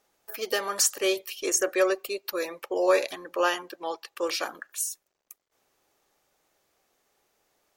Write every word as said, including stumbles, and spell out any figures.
He demonstrated his ability to employ and blend multiple genres.